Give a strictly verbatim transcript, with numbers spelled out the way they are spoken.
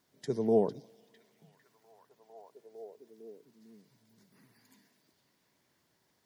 to the Lord.